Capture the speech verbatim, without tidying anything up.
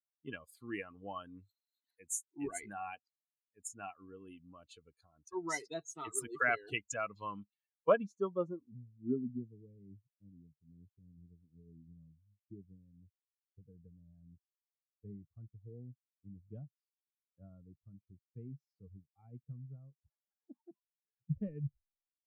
you know, three on one. It's it's right. not it's not really much of a contest. Right, that's not. It's really the crap fair. kicked out of him, but he still doesn't really give away any information. He doesn't really, you know, give in to their demands. They punch a hole in his guts. Uh, they punch his face, so his eye comes out. and